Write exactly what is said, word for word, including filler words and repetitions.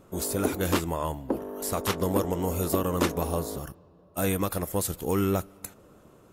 والسلاح جاهز معمر، ساعة الدمار ممنوع هزار، انا مش بهزر. اي مكنة في مصر تقولك